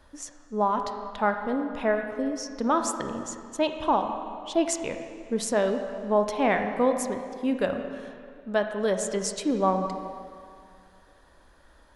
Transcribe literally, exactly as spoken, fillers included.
Lot, Tarquin, Pericles, Demosthenes, Saint Paul, Shakespeare, Rousseau, Voltaire, Goldsmith, Hugo, but the list is too long to